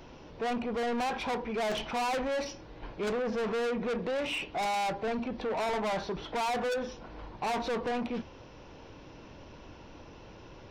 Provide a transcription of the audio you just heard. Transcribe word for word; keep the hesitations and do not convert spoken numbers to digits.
Thank you very much. Hope you guys try this. It is a very good dish. Uh, thank you to all of our subscribers. Also, thank you